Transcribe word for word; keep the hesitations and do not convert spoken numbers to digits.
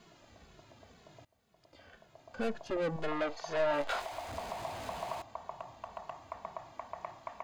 Как тебя, блядь, зовут?